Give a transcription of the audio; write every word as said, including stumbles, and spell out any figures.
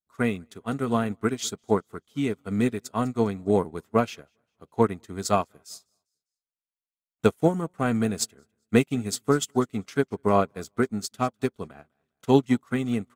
Ukraine to underline British support for Kiev amid its ongoing war with Russia, according to his office. The former Prime Minister, making his first working trip abroad as Britain's top diplomat, told Ukrainian